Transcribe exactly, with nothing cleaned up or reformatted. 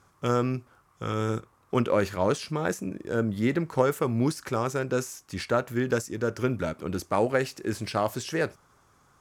ähm, äh, und euch rausschmeißen. Ähm, jedem Käufer muss klar sein, dass die Stadt will, dass ihr da drin bleibt. Und das Baurecht ist ein scharfes Schwert.